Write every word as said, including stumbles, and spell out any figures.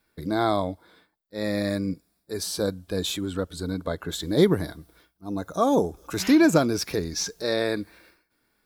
now, and it said that she was represented by Christina Abraham. And I'm like, oh, Christina's on this case. And